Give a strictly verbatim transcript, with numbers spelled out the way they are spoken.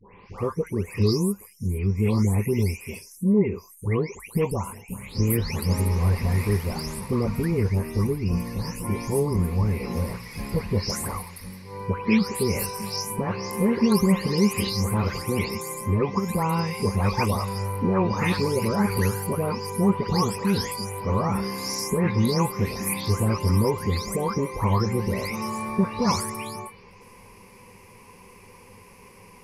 Perfectly smooth, use your imagination. New, rope to buy. Here's how living life anchors us from a beer that believes that's the only way to live. Pacifico. The truth is that there's no destination without a beginning, no goodbye without hello, no happily ever after without once upon a time. For us, there's no finish without the most important part of the day, the start.